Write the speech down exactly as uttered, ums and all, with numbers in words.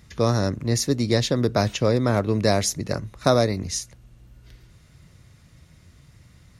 هم نصف دیگه‌ش هم به بچه‌های مردم درس میدم. خبری نیست.